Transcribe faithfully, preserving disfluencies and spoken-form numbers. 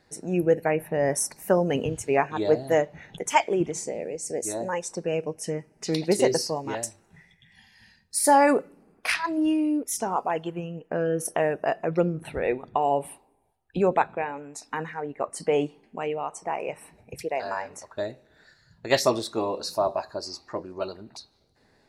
You were the very first filming interview I had yeah. with the, the Tech Leaders series, so it's yeah. nice to be able to, to revisit the format. Yeah. So can you start by giving us a, a run-through of your background and how you got to be where you are today, if, if you don't um, mind? Okay. I guess I'll just go as far back as is probably relevant.